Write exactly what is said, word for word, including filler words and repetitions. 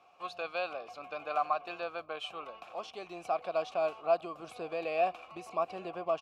Welle, suntem de la Matilde Weber Schule. Hoş geldiniz arkadaşlar Radyo Welle. Biz Matilde Weber